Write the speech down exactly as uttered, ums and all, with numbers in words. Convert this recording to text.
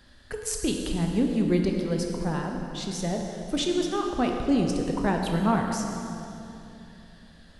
"Speak, can you, you ridiculous crab?" she said, for she was not quite pleased at the crab's remarks.